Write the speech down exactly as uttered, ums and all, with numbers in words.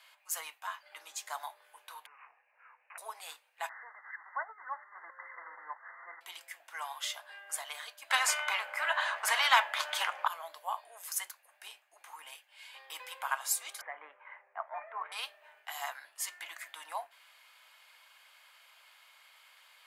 Vous n'avez pas de médicaments autour de vous. Prenez la pellicule. Vous voyez les gens qui ont des pellicules, une pellicule blanche. Vous allez récupérer cette pellicule, vous allez l'appliquer à l'endroit où vous êtes coupé ou brûlé. Et puis par la suite, vous allez entourer euh, cette pellicule d'oignon